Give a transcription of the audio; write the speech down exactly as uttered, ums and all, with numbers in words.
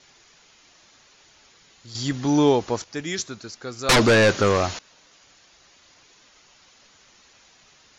Ебло, повтори, что ты сказал до этого.